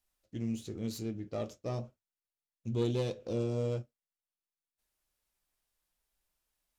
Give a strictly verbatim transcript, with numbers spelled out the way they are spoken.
Günümüz teknolojisiyle birlikte artık daha böyle e,